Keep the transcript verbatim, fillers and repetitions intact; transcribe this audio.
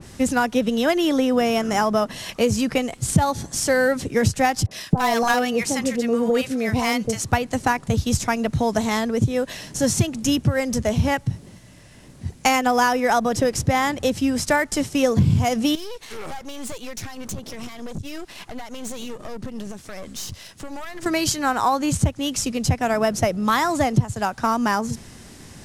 is not giving you any leeway in the elbow, is you can self-serve your stretch by allowing your center to move away from your hand despite the fact that he's trying to pull the hand with you. So sink deeper into the hip and allow your elbow to expand. If you start to feel heavy, that means that you're trying to take your hand with you, and that means that you opened the fridge. For more information on all these techniques, you can check out our website, miles and tessa dot com. Miles